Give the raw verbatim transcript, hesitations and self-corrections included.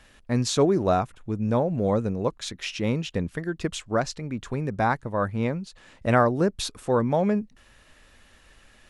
And so we left with no more than looks exchanged and fingertips resting between the back of our hands and our lips for a moment.